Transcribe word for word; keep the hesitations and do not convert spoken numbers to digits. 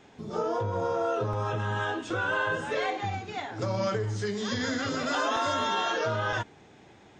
Oh, Lord, I'm trusting. Lord, it's in you.